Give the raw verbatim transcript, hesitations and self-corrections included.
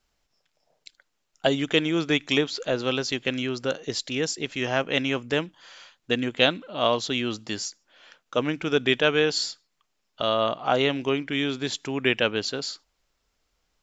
Uh, you can use the Eclipse as well as you can use the S T S. If you have any of them, then you can also use this. Coming to the database, uh, I am going to use these two databases.